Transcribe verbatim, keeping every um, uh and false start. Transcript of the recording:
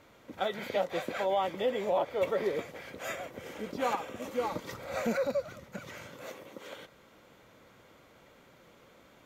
I just got this full-on mini walk over here. Good job, good job.